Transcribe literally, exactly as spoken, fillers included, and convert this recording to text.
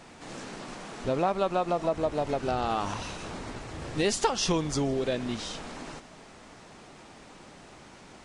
Bla bla bla bla bla bla bla bla bla bla. Ist doch schon so, oder nicht?